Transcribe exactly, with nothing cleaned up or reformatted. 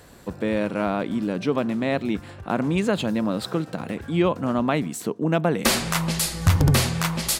per uh, il giovane Merli Armisa. Ci andiamo ad ascoltare Io non ho mai visto una balena.